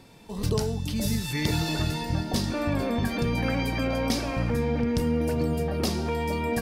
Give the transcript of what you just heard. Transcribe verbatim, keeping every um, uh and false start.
Acordou que viveu.